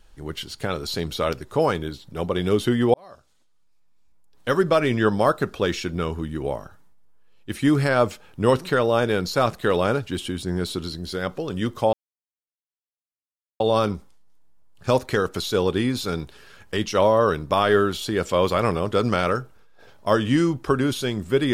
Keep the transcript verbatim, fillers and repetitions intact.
which is kind of the same side of the coin, is nobody knows who you are. Everybody in your marketplace should know who you are. If you have North Carolina and South Carolina, just using this as an example, and you call on healthcare facilities and H R and buyers, C F Os, I don't know, doesn't matter. Are you producing video